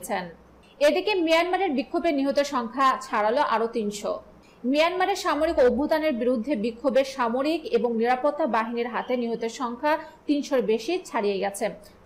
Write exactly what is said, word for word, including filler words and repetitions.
এদিকে মিয়ানমারের বিক্ষোভে নিহতের সংখ্যা ছাড়ালো আরো তিনশো। মিয়ানমারের সামরিক অভ্যুত্থানের বিরুদ্ধে বিক্ষোভে সামরিক এবং নিরাপত্তা বাহিনীর হাতে নিহতের সংখ্যা তিনশোর বেশি ছাড়িয়ে গেছে।